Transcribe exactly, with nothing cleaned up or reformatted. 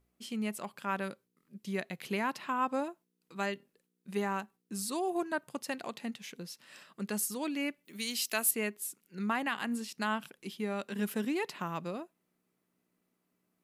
ich ihn jetzt auch gerade dir erklärt habe, weil wer so hundert Prozent authentisch ist und das so lebt, wie ich das jetzt meiner Ansicht nach hier referiert habe,